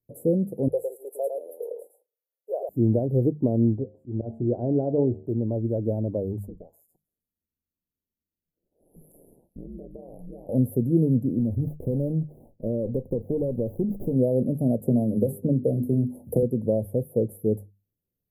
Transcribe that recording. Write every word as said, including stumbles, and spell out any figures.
sind und dass sich die Zeit nicht lohnt. Ja. Vielen Dank, Herr Wittmann. Vielen Dank für die Einladung. Ich bin immer wieder gerne bei Ihnen zu Gast. Wunderbar. Ja. Und für diejenigen, die ihn noch nicht kennen, äh, Doktor Pollard war fünfzehn Jahre im internationalen Investmentbanking tätig, war Chefvolkswirt